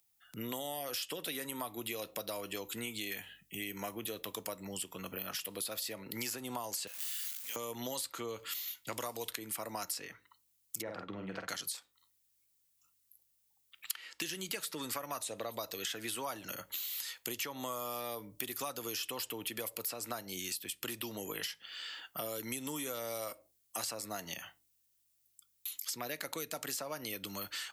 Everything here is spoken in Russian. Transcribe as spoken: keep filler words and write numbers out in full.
Но что-то я не могу делать под аудиокниги и могу делать только под музыку, например, чтобы совсем не занимался мозг обработкой информации. Я так думаю, мне так кажется. Ты же не текстовую информацию обрабатываешь, а визуальную. Причем э, перекладываешь то, что у тебя в подсознании есть, то есть придумываешь, э, минуя осознание. Смотря какой этап рисования, я думаю.